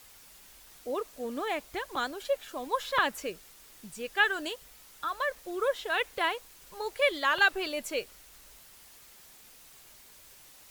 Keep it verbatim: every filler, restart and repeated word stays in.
ওর কোনও একটা মানসিক সমস্যা আছে যে কারণে আমার পুরো শার্টটায় মুখের লালা ফেলেছে।